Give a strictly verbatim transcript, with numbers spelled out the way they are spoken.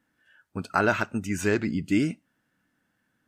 und alle hatten dieselbe Idee.